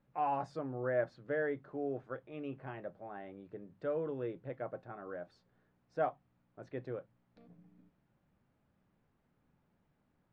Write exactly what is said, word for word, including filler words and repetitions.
awesome riffs. Very cool for any kind of playing. You can totally pick up a ton of riffs. So, let's get to it.